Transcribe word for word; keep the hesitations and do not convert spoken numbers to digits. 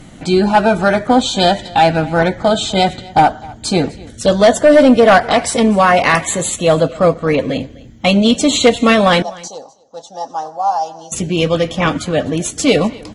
do have a vertical shift. I have a vertical shift up two. So let's go ahead and get our X and Y axis scaled appropriately. I need to shift my line up two, which meant my Y needs to be able to count to at least two.